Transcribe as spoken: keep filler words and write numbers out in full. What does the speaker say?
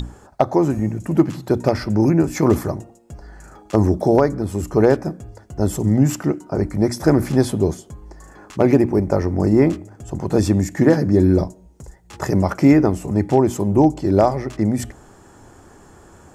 à cause d'une toute petite tache brune sur le flanc. Un veau correct dans son squelette, dans son muscle, avec une extrême finesse d'os. Malgré des pointages moyens, son potentiel musculaire est bien là, très marqué dans son épaule et son dos qui est large et musclé.